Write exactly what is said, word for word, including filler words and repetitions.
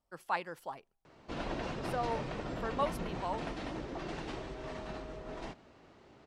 or fight or flight. So for most people,